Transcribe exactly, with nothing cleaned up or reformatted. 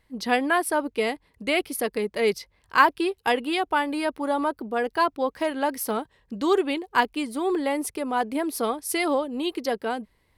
झरनासभकेँ देखि सकैत अछि आकि अड़गियपांडियपुरमक बड़का पोखरि लगसँ दूरबीन आकि जूम लेंस के माध्यमसँ सेहो नीक जकाँ